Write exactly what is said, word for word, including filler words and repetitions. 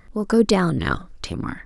We'll go down now, Tamar.